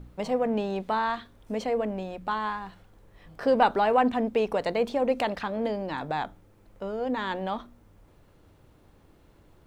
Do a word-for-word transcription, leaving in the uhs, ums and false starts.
ไม่ใช่วันนี้ป้าไม่ใช่วันนี้ป้าคือแบบร้อยวันพันปีกว่าจะได้เที่ยวด้วยกันครั้งหนึ่งอ่ะแบบเออนานเนาะ